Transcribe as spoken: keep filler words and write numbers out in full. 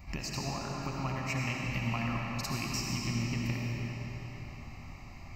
this to order with minor trimming and minor tweaks. You can make it fit.